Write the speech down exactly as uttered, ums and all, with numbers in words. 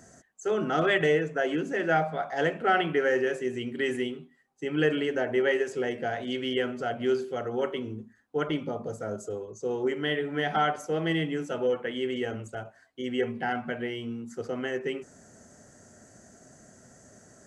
So nowadays, the usage of uh, electronic devices is increasing. Similarly, the devices like uh, E V Ms are used for voting voting purpose also. So we may we may heard so many news about uh, E V Ms, uh, E V M tampering, so so many things.